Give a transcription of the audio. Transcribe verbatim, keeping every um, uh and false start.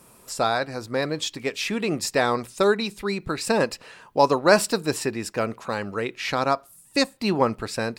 side has managed to get shootings down thirty-three percent, while the rest of the city's gun crime rate shot up fifty-one percent